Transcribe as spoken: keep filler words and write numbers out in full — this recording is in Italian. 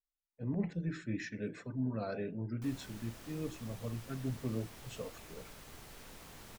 È molto difficile formulare un giudizio obiettivo sulla qualità di un prodotto software.